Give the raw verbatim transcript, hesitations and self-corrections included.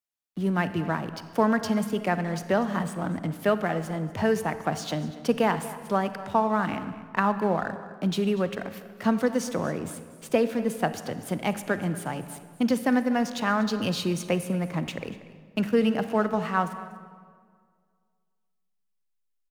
You might be right. Former Tennessee Governors Bill Haslam and Phil Bredesen posed that question to guests like Paul Ryan, Al Gore, and Judy Woodruff. Come for the stories, stay for the substance and expert insights into some of the most challenging issues facing the country, including affordable housing,